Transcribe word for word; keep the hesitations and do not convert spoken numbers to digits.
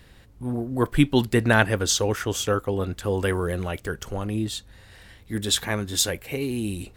where people did not have a social circle until they were in like their twenties. You're just kind of just like, hey,